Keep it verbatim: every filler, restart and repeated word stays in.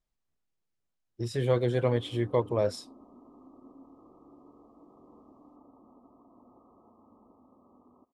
E você joga geralmente de qual classe?